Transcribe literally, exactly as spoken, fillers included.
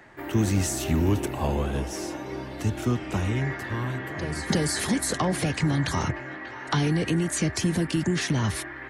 Du siehst gut aus. Das wird dein Tag. Das, das Fritz Aufweckmantra. Eine Initiative gegen Schlaf.